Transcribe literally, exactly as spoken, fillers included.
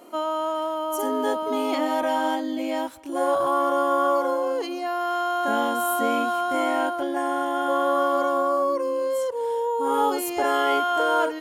zündet mir ein Lichtler an, dass sich der Glanz ausbreitet.